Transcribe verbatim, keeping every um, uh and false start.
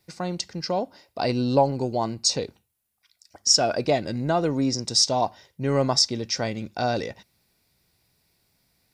frame to control, but a longer one too. So again, another reason to start neuromuscular training earlier.